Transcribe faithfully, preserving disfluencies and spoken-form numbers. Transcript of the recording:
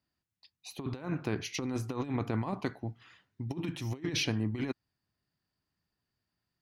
Студенти, що не здали математику, будуть вивішані біля